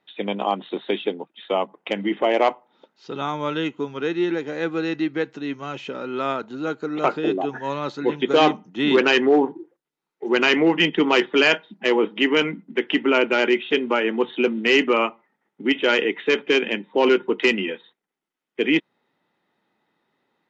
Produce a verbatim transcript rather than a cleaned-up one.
Sinan answer session, Mufti Saab. Can we fire up? Assalamu alaikum. Ready like a ever ready battery, mashallah. Jazakallah khair to Maulana Salim Karim. When I moved, when I moved into my flat, I was given the Qibla direction by a Muslim neighbor, which I accepted and followed for ten years. The reason